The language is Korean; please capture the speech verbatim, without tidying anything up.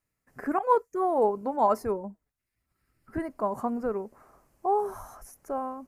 그런 것도 너무 아쉬워. 그니까 강제로. 아 진짜